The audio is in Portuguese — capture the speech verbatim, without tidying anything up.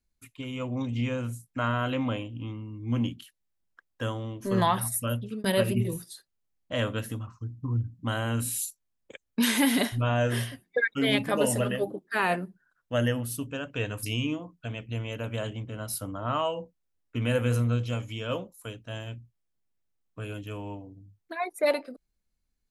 fiquei alguns dias na Alemanha, em Munique. Então foram Nossa, quatro que países. maravilhoso. É, eu gastei uma fortuna, mas, mas foi É, muito acaba bom, sendo um valeu, pouco caro. valeu super a pena. Vinho, a minha primeira viagem internacional, primeira vez andando de avião, foi até, foi onde eu, Ai, sério que